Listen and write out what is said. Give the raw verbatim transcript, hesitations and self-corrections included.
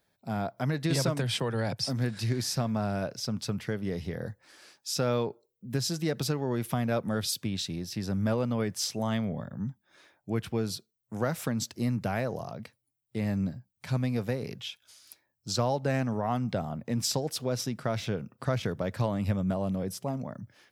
Uh, I'm going to do yeah, some. But they're shorter eps. I'm going to do some uh, some some trivia here. So this is the episode where we find out Murph's species. He's a melanoid slime worm, which was referenced in dialogue in Coming of Age. Zaldan Rondon insults Wesley Crusher, Crusher by calling him a melanoid slime worm.